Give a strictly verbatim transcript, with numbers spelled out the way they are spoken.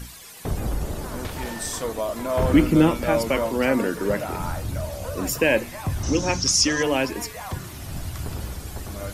So no, we no, cannot no, pass no, by no, parameter directly. Die, no. Instead, we'll have to serialize its